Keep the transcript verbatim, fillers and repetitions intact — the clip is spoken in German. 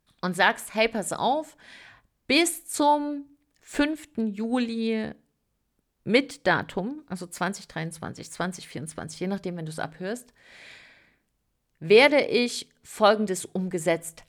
und sagst, hey, pass auf, bis zum fünften Juli mit Datum, also zwanzig dreiundzwanzig, zwanzig vierundzwanzig, je nachdem, wenn du es abhörst, werde ich Folgendes umgesetzt